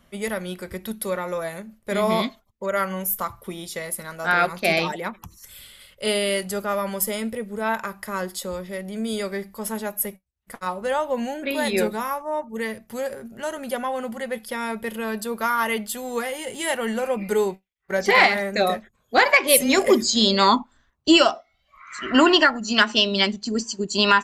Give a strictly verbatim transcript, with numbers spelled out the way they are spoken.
migliore amico che tuttora lo è, però Mhm. ora non sta qui, cioè se n'è andato Ah, in ok. Alta Italia. E giocavamo sempre pure a calcio, cioè dimmi io che cosa ci azzeccavo, però Pure comunque io. giocavo, pure, pure- loro mi chiamavano pure per, chia- per giocare giù, e io, io ero il loro bro Certo, praticamente. guarda che Sì. mio cugino, io, l'unica cugina femmina di tutti questi cugini